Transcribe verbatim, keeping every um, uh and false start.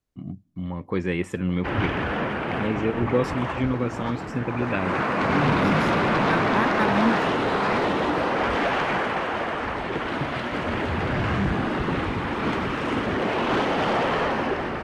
um- uma coisa extra no meu currículo. Mas eu gosto muito de inovação e sustentabilidade.